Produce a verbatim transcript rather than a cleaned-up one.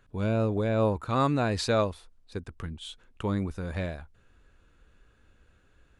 "Well, well, calm thyself," said the prince, toying with her hair.